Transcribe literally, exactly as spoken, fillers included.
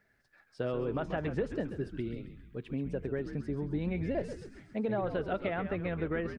So it must have existence, this being, which means that the greatest conceivable being exists. And Ganello says, okay, I'm thinking of the greatest